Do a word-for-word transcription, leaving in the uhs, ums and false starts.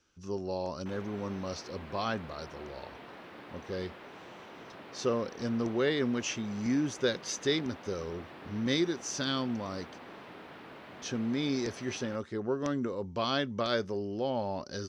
the law, and everyone must abide by the law. Okay? So in the way in which he used that statement, though, made it sound like, to me, if you're saying, okay, we're going to abide by the law as